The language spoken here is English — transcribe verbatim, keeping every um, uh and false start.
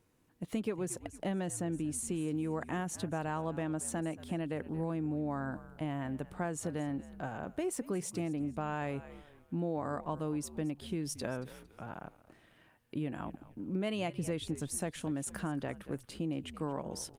I think it was M S N B C, and you were asked about Alabama Senate candidate Roy Moore and the president uh, basically standing by Moore, although he's been accused of, uh, you know, many accusations of sexual misconduct with teenage girls.